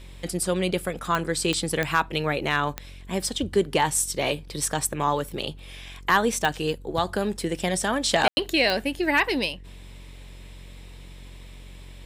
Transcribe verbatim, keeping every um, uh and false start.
and so many different conversations that are happening right now. I have such a good guest today to discuss them all with me. Allie Stuckey, welcome to the Candace Owens Show. Thank you. Thank you for having me.